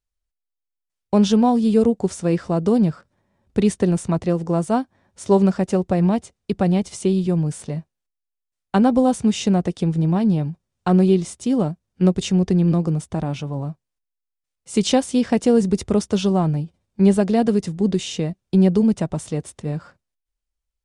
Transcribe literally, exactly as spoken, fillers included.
Он сжимал ее руку в своих ладонях, пристально смотрел в глаза, словно хотел поймать и понять все ее мысли. Она была смущена таким вниманием, оно ей льстило, но почему-то немного настораживало. Сейчас ей хотелось быть просто желанной, не заглядывать в будущее и не думать о последствиях.